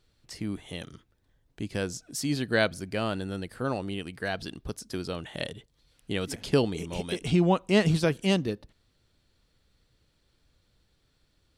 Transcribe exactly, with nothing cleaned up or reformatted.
to him, because Caesar grabs the gun and then the colonel immediately grabs it and puts it to his own head. You know, it's a kill me moment. He, he want he's like, end it.